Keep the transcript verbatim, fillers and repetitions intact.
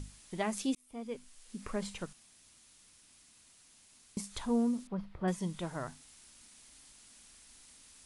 but as he said it, he pressed her. His tone was pleasant to her.